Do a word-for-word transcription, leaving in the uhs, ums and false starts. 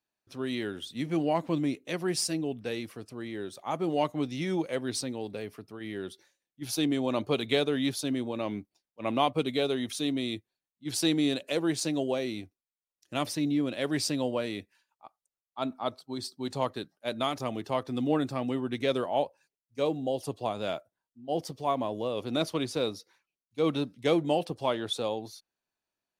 Three years. You've been walking with me every single day for three years. I've been walking with you every single day for three years. You've seen me when I'm put together. You've seen me when I'm when I'm not put together. You've seen me. You've seen me in every single way, and I've seen you in every single way. I, I we we talked at at nighttime. We talked in the morning time. We were together. All go multiply that. Multiply my love, and that's what he says. Go to go multiply yourselves.